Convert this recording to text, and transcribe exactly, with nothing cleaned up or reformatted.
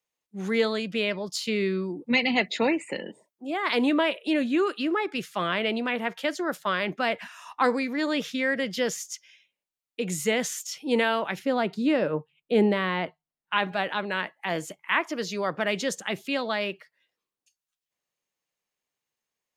really be able to. You might not have choices. Yeah. And you might, you know, you, you might be fine and you might have kids who are fine, but are we really here to just exist? You know, I feel like you in that I, but I'm not as active as you are, but I just, I feel like